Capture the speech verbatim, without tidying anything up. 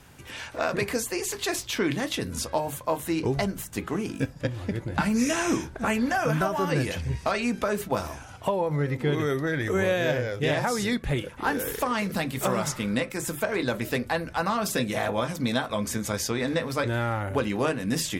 Uh, because these are just true legends of, of the Ooh. nth degree. Oh, my goodness. I know, I know. Another How are legend. you? Are you both well? Oh, I'm really good. We're really well, yeah. yeah. yeah. Yes. How are you, Pete? I'm yeah. fine, thank you for oh. asking, Nick. It's a very lovely thing. And and I was saying, yeah, well, it hasn't been that long since I saw you. And Nick was like, no. well, you weren't in this studio.